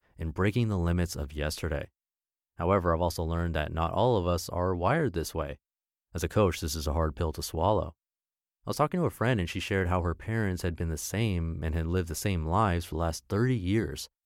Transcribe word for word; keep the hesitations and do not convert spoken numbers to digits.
and breaking the limits of yesterday. However, I've also learned that not all of us are wired this way. As a coach, this is a hard pill to swallow. I was talking to a friend and she shared how her parents had been the same and had lived the same lives for the last thirty years,